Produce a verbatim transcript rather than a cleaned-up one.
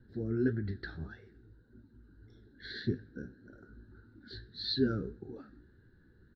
for a limited time. So,